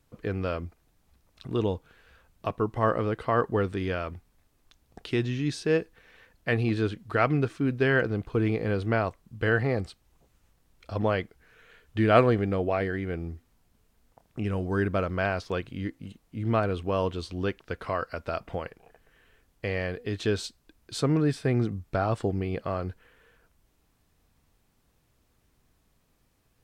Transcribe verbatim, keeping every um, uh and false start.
in the little upper part of the cart where the uh, kids usually sit, and he's just grabbing the food there and then putting it in his mouth, bare hands. I'm like, dude, I don't even know why you're even, you know, worried about a mask. Like, you you might as well just lick the cart at that point. And it just, some of these things baffle me on